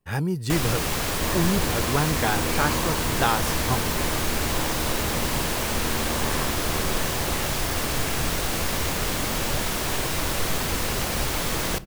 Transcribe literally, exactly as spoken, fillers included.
हामी जे भयौँ, उनी भगवानका शाश्वत दास हौँ।